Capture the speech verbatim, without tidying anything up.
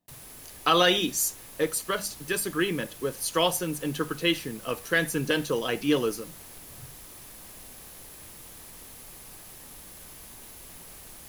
Allais expressed disagreement with Strawson's interpretation of transcendental idealism.